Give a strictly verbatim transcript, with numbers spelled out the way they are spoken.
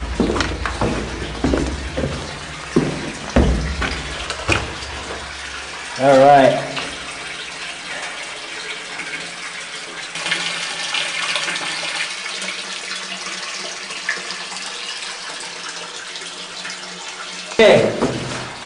All right. Okay.